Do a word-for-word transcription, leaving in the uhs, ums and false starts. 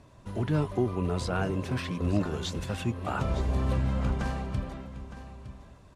oder oronasal in verschiedenen Größen verfügbar.